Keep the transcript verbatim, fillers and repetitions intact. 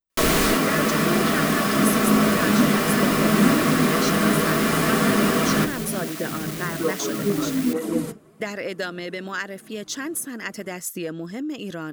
در ادامه به معرفی چند صنعت دستی مهم ایران